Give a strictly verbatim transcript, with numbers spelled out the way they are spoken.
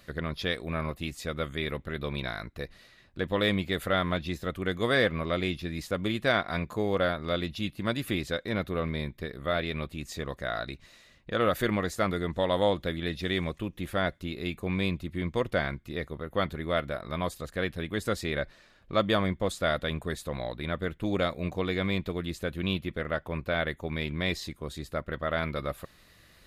che non c'è una notizia davvero predominante. Le polemiche fra magistratura e governo, la legge di stabilità, ancora la legittima difesa e naturalmente varie notizie locali. E allora, fermo restando che un po' alla volta vi leggeremo tutti i fatti e i commenti più importanti, ecco, per quanto riguarda la nostra scaletta di questa sera, l'abbiamo impostata in questo modo. In apertura un collegamento con gli Stati Uniti per raccontare come il Messico si sta preparando ad affrontare